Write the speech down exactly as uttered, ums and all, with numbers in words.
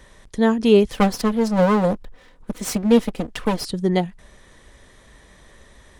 Thénardier thrust out his lower lip with a significant twist of the neck.